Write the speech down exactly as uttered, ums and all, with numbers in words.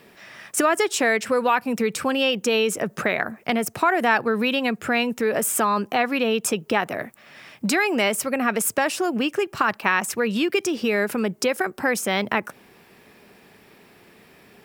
So as a church, we're walking through twenty-eight days of prayer. And as part of that, we're reading and praying through a psalm every day together. During this, we're going to have a special weekly podcast where you get to hear from a different person at